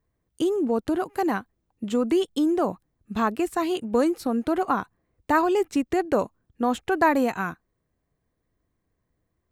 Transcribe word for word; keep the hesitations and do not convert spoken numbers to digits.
ᱤᱧ ᱵᱚᱛᱚᱨᱚᱜ ᱠᱟᱱᱟ ᱡᱩᱫᱤ ᱤᱧ ᱫᱚ ᱵᱷᱟᱜᱮ ᱥᱟᱹᱦᱤᱡ ᱵᱟᱹᱧ ᱥᱚᱱᱛᱚᱨᱚᱜᱼᱟ ᱛᱟᱦᱚᱞᱮ ᱪᱤᱛᱟᱹᱨ ᱫᱚ ᱱᱚᱥᱴᱚ ᱫᱟᱲᱮᱭᱟᱜᱼᱟ ᱾